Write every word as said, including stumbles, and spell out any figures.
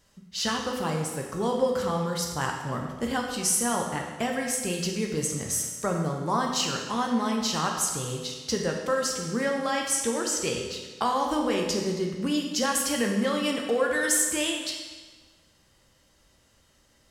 Shopify is the global commerce platform that helps you sell at every stage of your business. From the launch your online shop stage to the first real-life store stage, all the way to the did we just hit a million orders stage?